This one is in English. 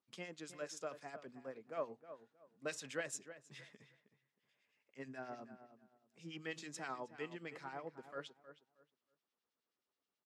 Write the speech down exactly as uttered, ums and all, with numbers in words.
You can't just let stuff happen and let it go. Let's address it. And um, he mentions how Benjamin Kyle, the first